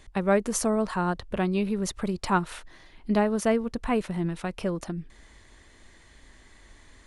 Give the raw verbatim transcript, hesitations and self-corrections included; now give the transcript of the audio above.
I rode the sorrel hard, but I knew he was pretty tough, and I was able to pay for him if I killed him.